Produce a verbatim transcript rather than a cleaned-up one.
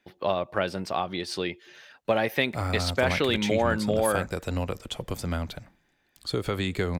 uh, presence, obviously. But I think uh, especially like more and more... the fact that they're not at the top of the mountain. So if ever you go